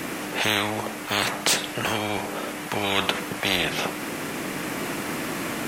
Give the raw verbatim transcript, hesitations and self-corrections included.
Hyw at nhw bod bydd.